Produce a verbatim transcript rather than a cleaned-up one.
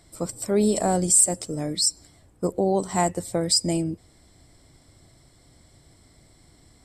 for three early settlers who all had the first name